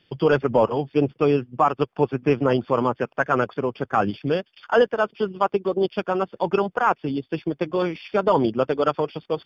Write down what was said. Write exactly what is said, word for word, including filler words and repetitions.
turę wyborów, więc to jest bardzo pozytywna informacja, taka, na którą czekaliśmy, ale teraz przez dwa tygodnie czeka nas ogrom pracy i jesteśmy tego świadomi, dlatego Rafał Trzaskowski